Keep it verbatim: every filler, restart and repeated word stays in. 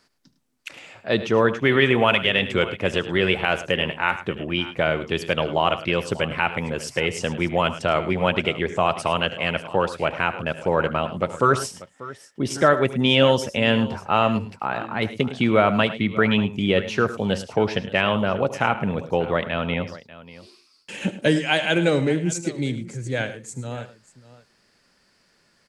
Uh, George, we really want to get into it because it really has been an active week. Uh, there's been a lot of deals that have been happening in this space, and we want uh, we want to get your thoughts on it, and of course, what happened at Florida Mountain. But first, we start with Niels, and um, I, I think you uh, might be bringing the uh, cheerfulness quotient down. Uh, what's happening with gold right now, Niels? I, I I don't know. Maybe skip me because yeah, it's not.